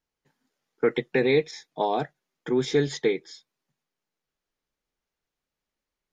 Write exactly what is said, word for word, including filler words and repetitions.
Protectorates or trucial states.